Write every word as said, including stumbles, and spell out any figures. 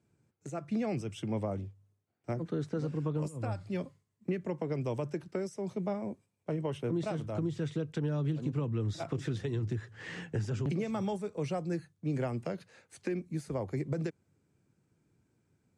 za pieniądze przyjmowali. Tak? No to jest teza propagandowa. Ostatnio, nie propagandowa, tylko to są chyba, panie pośle, komisja, prawda. Komisja śledcza miała wielki Pani... problem z potwierdzeniem tych zarzutów. I nie ma mowy o żadnych migrantach, w tym i Suwałkach. Będę